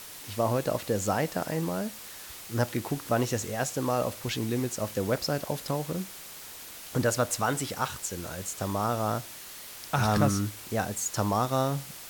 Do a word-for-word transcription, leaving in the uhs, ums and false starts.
Ich war heute auf der Seite einmal und habe geguckt, wann ich das erste Mal auf Pushing Limits auf der Website auftauche. Und das war zwanzig achtzehn, als Tamara, Ach, krass. Ähm, ja, als Tamara